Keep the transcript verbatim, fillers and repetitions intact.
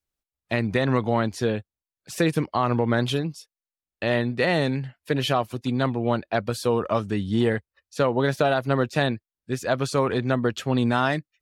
And then we're going to say some honorable mentions and then finish off with the number one episode of the year. So we're going to start off number ten. This episode is number twenty-nine.